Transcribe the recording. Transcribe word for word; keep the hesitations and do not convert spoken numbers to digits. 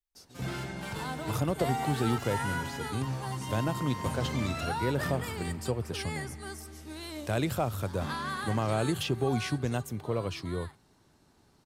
מחנות הריכוז היו כעת ממוסדים, ואנחנו התבקשנו להתרגל לכך ולנצור את לשוננו. תהליך האחדה, כלומר ההליך שבו אישו בנאצים כל הרשויות,